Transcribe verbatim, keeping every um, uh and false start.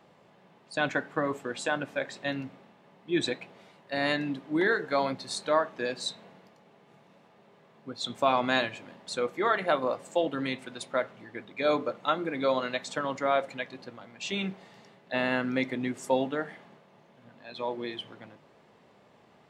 Soundtrack Pro for sound effects and music, and we're going to start this with some file management. So if you already have a folder made for this project, you're good to go, but I'm going to go on an external drive connected to my machine and make a new folder. And as always, we're going to